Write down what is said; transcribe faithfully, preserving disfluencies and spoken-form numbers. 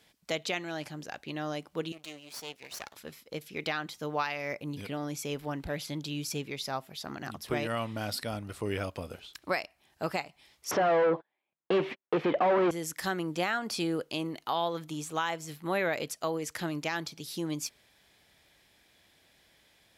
that generally comes up, you know, like, what do you do? You save yourself. If if you're down to the wire and you yep. can only save one person, do you save yourself or someone else, you put right? Put your own mask on before you help others. Right. Okay. So if if it always is coming down to, in all of these lives of Moira, it's always coming down to the humans.